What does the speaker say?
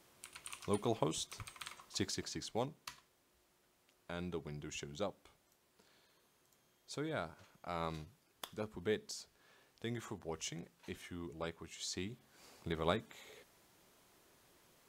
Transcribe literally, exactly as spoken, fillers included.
localhost six six six one, and the window shows up. So yeah, um, that would be it. Thank you for watching. If you like what you see, leave a like.